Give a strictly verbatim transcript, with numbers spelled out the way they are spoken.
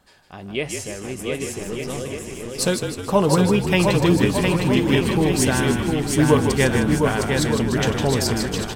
And yes, there is. Yes, there is. So, so, Connor, when we came to do this, we, we of course, um, we worked together with uh, Richard Thomas.